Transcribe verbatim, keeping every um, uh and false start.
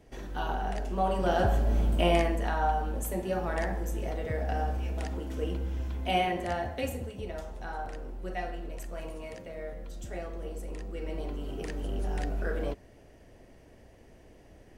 Uh, Moni Love and um, Cynthia Horner, who's the editor of Hip Hop Weekly. And uh, basically, you know, um, without even explaining it, they're trailblazing women in the, in the um, urban